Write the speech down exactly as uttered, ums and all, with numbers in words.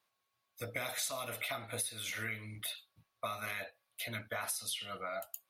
The backside of campus is ringed by the Kennebecasis River.